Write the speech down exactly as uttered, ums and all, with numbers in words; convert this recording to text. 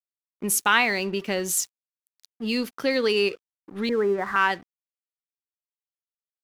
inspiring because you've clearly really had